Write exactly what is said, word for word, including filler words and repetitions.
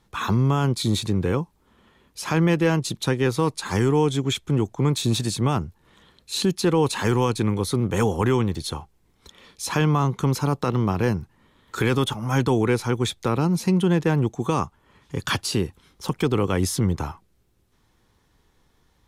반만 진실인데요. 삶에 대한 집착에서 자유로워지고 싶은 욕구는 진실이지만 실제로 자유로워지는 것은 매우 어려운 일이죠. 살 만큼 살았다는 말엔 그래도 정말 더 오래 살고 싶다란 생존에 대한 욕구가 같이 섞여 들어가 있습니다.